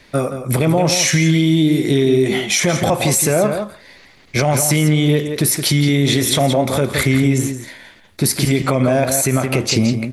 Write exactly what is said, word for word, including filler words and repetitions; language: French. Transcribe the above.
Euh, vraiment, je suis, euh, je suis un professeur. J'enseigne tout ce qui est gestion d'entreprise, tout ce qui est commerce et marketing.